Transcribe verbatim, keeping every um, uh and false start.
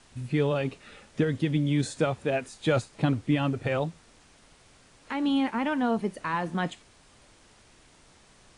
You feel like they're giving you stuff that's just kind of beyond the pale? I mean, I don't know if it's as much